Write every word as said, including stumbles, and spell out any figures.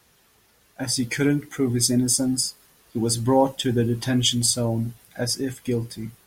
As he couldn't prove his innocence, he was brought to the detention zone as if guilty.